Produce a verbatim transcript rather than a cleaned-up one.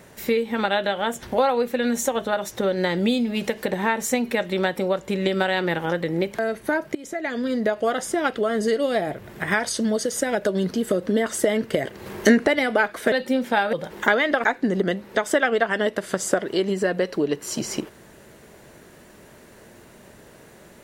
في حمرة دغاس غورا ويفلن السقط ورستونا مين ويتكد هار سنكر ديماتين ورتي اللي مريم غرد النت فابتي سلام وين دق ورا السقط وان زيرو ار هار سموس السقط وينتي فوت مير سنكر انتني ضاك فلتين فاوضة عوين دغعتنا اللي من دغسلا ميرا هنا يتفسر إليزابيث ولد سيسي